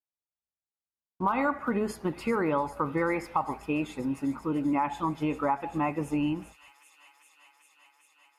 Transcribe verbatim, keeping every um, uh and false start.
Meyer produced material for various publications, including National Geographic magazine,